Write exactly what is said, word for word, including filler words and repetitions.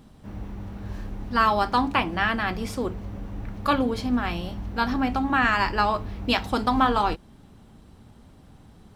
เราอะต้องแต่งหน้านานที่สุดก็รู้ใช่ไหมแล้วทำไมต้องมาล่ะแล้วเนี่ยคนต้องมารอ